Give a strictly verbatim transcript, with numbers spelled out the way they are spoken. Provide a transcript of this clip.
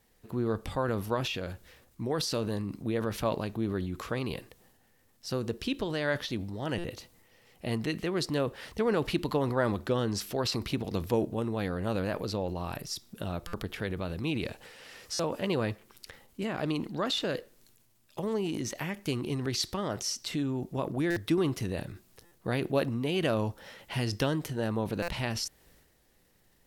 We were part of Russia more so than we ever felt like we were Ukrainian. So the people there actually wanted it. And th- there was no, there were no people going around with guns forcing people to vote one way or another. That was all lies uh, perpetrated by the media. So anyway, yeah, I mean, Russia only is acting in response to what we're doing to them, right? What NATO has done to them over the past